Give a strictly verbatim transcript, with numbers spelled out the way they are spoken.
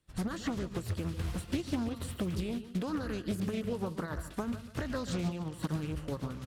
В нашем выпуске «Успехи мультстудии. Доноры из боевого братства. Продолжение мусорной реформы».